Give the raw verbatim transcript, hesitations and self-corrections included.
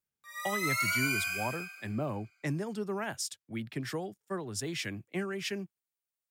All you have to do is water and mow, and they'll do the rest. Weed control, fertilization, aeration.